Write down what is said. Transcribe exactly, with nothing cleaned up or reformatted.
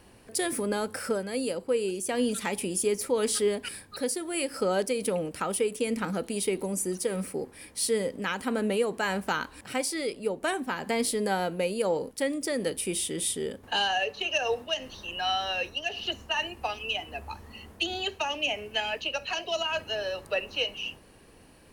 政府呢可能也会相应采取一些措施，可是为何这种逃税天堂和避税公司政府是拿他们没有办法，还是有办法，但是呢没有真正的去实施？呃，这个问题呢应该是三方面的吧。第一方面呢，这个潘多拉的文件